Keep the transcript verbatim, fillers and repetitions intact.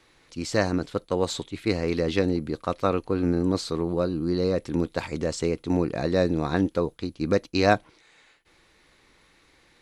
التي ساهمت في التوسط فيها إلى جانب قطر كل من مصر والولايات المتحدة سيتم الإعلان عن توقيت بدئها